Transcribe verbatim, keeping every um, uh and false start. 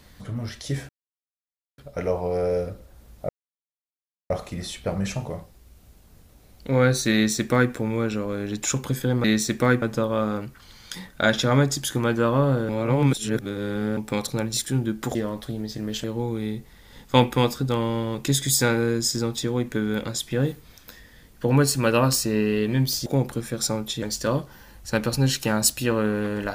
Moi je kiffe. Alors, euh, alors qu'il est super méchant quoi. Ouais, c'est, c'est pareil pour moi. Genre, euh, j'ai toujours préféré. Ma... Et c'est pareil Madara à Hashirama, tu sais, parce que Madara, euh, voilà, euh, on peut entrer dans la discussion de pourquoi entre guillemets c'est le méchant héros et. Enfin, on peut entrer dans qu'est-ce que ça, ces anti-héros ils peuvent inspirer. Pour moi, c'est Madara, c'est même si pourquoi on préfère ça anti, et cetera. C'est un personnage qui inspire euh, la